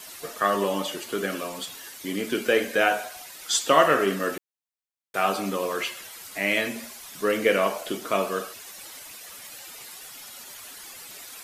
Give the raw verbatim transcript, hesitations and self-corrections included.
for car loans, for student loans, you need to take that starter emergency one thousand dollars and bring it up to cover